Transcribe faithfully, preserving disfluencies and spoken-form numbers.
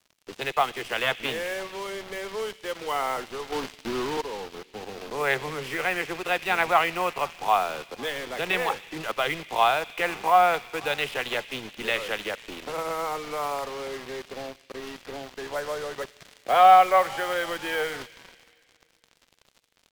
Et ce n'est pas M. Chalet-Apine. Mais vous, mais vous, c'est moi, je vous le jure. Oui, vous me jurez, mais je voudrais bien avoir une autre preuve. Donnez-moi une, bah, une preuve. Quelle preuve peut donner Chalet-Apine qu'il est Chalet-Apine? Alors, oui, j'ai compris, compris. Oui, oui, oui, oui. Alors, je vais vous dire...